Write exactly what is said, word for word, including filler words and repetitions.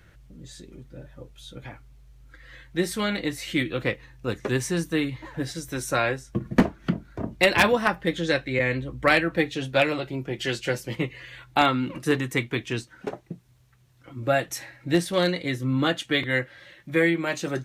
Let me see if that helps. Okay. This one is huge. Okay, look, this is the this is the size. And I will have pictures at the end. Brighter pictures, better looking pictures, trust me. Um, so I did take pictures. But this one is much bigger. Very much of a